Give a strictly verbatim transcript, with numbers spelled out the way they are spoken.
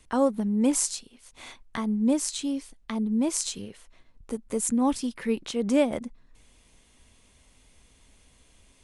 Oh, the mischief, and mischief, and mischief that this naughty creature did!